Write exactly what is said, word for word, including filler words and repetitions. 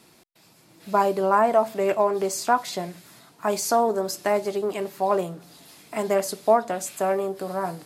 By the light of their own destruction, I saw them staggering and falling, and their supporters turning to run.